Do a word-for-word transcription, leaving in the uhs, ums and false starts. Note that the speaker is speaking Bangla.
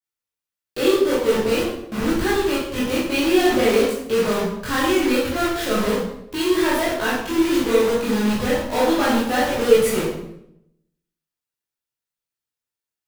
এই প্রকল্পে ভূথান ভিত্তিতে পেরিয়া ব্যারেজ এবং খালের নেটওয়ার্ক সহ তিন হাজার আটচল্লিশ বর্গ কিলোমিটার অববাহিকা রয়েছে।